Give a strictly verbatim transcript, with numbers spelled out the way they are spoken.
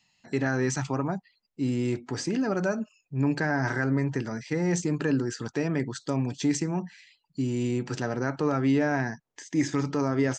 era de esa forma. Y pues sí, la verdad, nunca realmente lo dejé, siempre lo disfruté, me gustó muchísimo y pues la verdad todavía disfruto todavía